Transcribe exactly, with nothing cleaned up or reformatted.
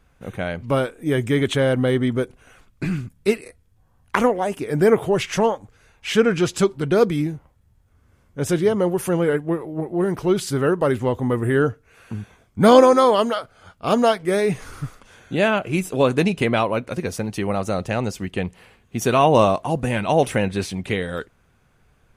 Okay. But, yeah, Giga Chad maybe. But it, I don't like it. And then, of course, Trump should have just took the W and said, yeah, man, we're friendly. We're, we're, we're inclusive. Everybody's welcome over here. Mm-hmm. No, no, no, I'm not I'm not gay. Yeah, he's well, then he came out, I think I sent it to you when I was out of town this weekend. He said, I'll, uh, I'll ban all transition care.